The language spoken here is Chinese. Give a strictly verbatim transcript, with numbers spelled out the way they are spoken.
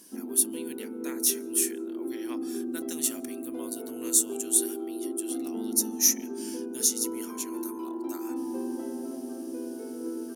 为什么？因为两大强权啊 ，OK 哈。那邓小平跟毛泽东那时候就是很明显就是老二哲学，那习近平好像要当老大。